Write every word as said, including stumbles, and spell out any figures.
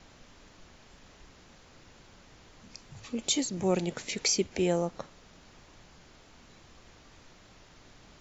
включи сборник фиксипелок